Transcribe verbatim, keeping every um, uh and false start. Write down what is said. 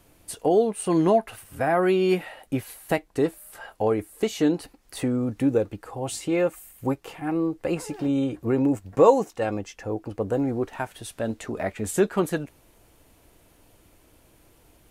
It's also not very effective or efficient to do that, because here we can basically remove both damage tokens, but then we would have to spend two actions. Still considered